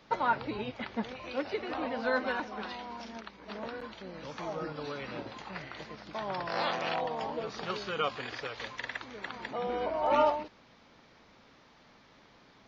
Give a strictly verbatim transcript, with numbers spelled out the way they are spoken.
Come on, Pete. Don't you think we deserve this? Don't be running away now. Oh. He'll sit up in a second. Oh.